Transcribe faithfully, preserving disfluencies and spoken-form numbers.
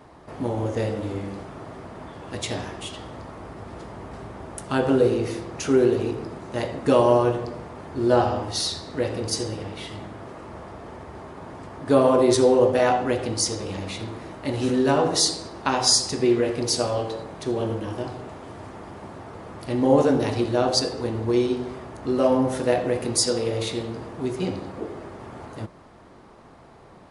more than you are charged. I believe truly that God loves reconciliation. God is all about reconciliation, and He loves us to be reconciled to one another. And more than that, He loves it when we long for that reconciliation with Him.